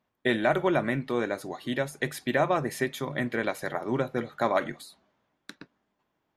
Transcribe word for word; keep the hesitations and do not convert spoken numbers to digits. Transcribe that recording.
el largo lamento de las guajiras expiraba deshecho entre las herraduras de los caballos.